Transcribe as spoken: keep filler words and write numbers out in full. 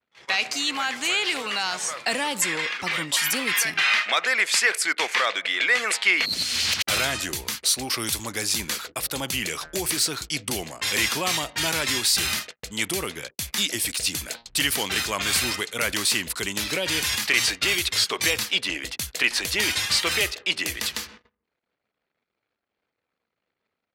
Такие модели у нас. Радио погромче сделайте. Модели всех цветов радуги. Ленинский. Радио слушают в магазинах, автомобилях, офисах и дома. Реклама на Радио семь. Недорого и эффективно. Телефон рекламной службы Радио семь в Калининграде тридцать девять сто пять и девять. тридцать девять сто пять и девять.